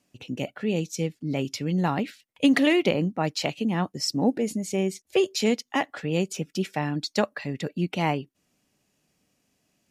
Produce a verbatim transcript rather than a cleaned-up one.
You can get creative later in life, including by checking out the small businesses featured at creativity found dot co dot uk.